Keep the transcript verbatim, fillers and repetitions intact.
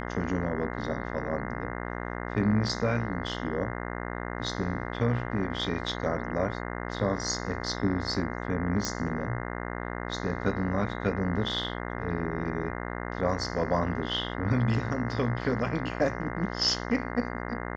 çocuğuna bakacak falan diye. Feministler linçliyor. İşte TERF diye bir şey çıkardılar. Trans Exclusive Feminist mi ne? İşte kadınlar kadındır, ee, trans babandır. Bir an Tokyo'dan gelmiş.